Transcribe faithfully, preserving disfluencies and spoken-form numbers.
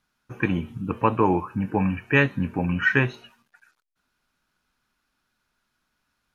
три. Доподовых не помнишь пять, не помнишь шесть.